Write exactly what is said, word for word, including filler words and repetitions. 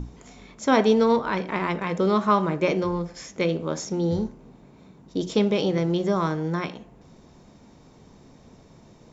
so I didn't know I I I don't know how my dad knows that it was me he came back in the middle of the night